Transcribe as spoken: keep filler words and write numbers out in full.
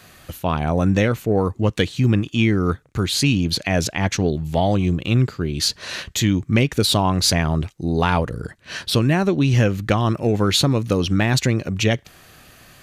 file, and therefore what the human ear perceives as actual volume increase to make the song sound louder. So now that we have gone over some of those mastering objectives